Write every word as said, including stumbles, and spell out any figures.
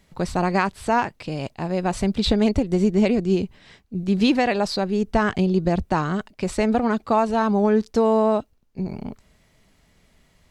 Questa ragazza che aveva semplicemente il desiderio di, di vivere la sua vita in libertà, che sembra una cosa molto... Mh,